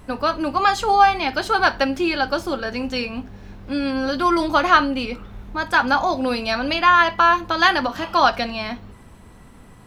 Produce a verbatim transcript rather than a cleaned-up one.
หนูก็หนูก็มาช่วยเนี่ยก็ช่วยแบบเต็มที่แล้วก็สุดแล้วจริงๆอืมแล้วดูลุงเขาทำดิมาจับหน้าอกหนูอย่างเงี้ยมันไม่ได้ปะตอนแรกหนูบอกแค่กอดกันไง